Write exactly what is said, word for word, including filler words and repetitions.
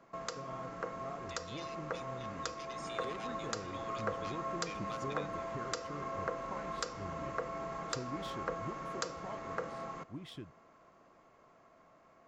We should look for the progress. We should